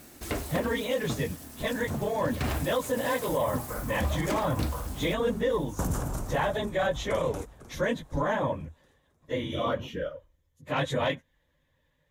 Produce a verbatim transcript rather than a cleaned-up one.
Henry Anderson, Kendrick Bourne, Nelson Aguilar, Matt Judon, Jalen Mills, Davin Godchaux, Trent Brown. They, Godchaux. Godchaux. I,